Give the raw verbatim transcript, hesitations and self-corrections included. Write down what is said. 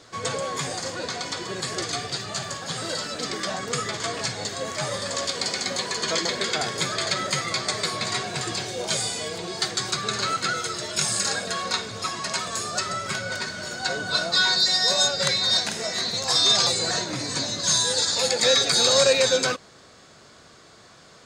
खिलो रही है तो